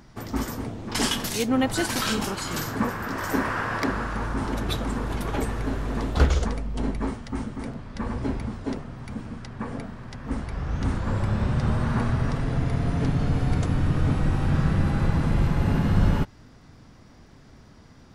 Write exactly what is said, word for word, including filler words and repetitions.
Jednu nepřestupní, prosím.